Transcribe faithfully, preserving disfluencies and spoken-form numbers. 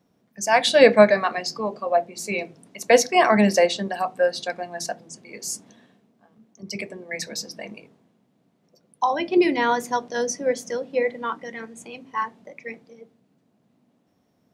There's actually a program at my school called Y P C. It's basically an organization to help those struggling with substance abuse um, and to give them the resources they need. All we can do now is help those who are still here to not go down the same path that Trent did.